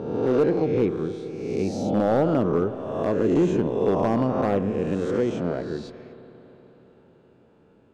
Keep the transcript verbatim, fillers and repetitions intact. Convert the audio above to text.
political papers a small number of additional Obama-Biden administration records